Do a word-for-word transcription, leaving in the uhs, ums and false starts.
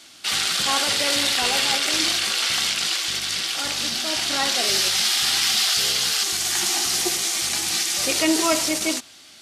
सारा तेल मसाला डाल देंगे और इसको फ्राई करेंगे। चिकन को अच्छे से